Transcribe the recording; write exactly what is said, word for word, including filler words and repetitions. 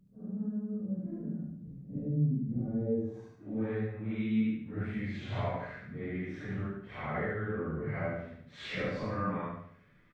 And guys, when we refuse to talk, maybe it's because we're tired or have stress on our mind,